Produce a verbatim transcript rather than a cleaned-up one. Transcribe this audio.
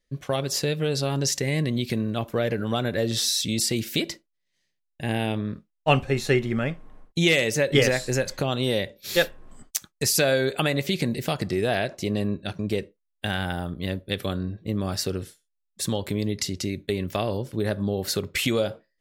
private server, as I understand, and you can operate it and run it as you see fit. Um, On P C, do you mean? Yeah, is that yes. exactly? Is that kind of yeah? Yep. So, I mean, if you can, if I could do that, and then I can get, um, you know, everyone in my sort of small community to be involved, we'd have more sort of pure